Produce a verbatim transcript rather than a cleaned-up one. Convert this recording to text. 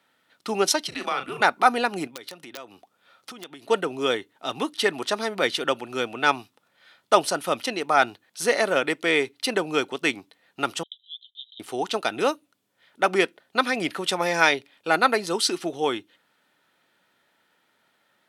Thu ngân sách trên địa bàn ước đạt ba mươi lăm nghìn bảy trăm tỷ đồng, thu nhập bình quân đầu người ở mức trên một trăm hai mươi bảy triệu đồng một người một năm. Tổng sản phẩm trên địa bàn giê rờ đê pê trên đầu người của tỉnh nằm trong thành phố trong cả nước. Đặc biệt, năm hai nghìn không trăm hai mươi hai là năm đánh dấu sự phục hồi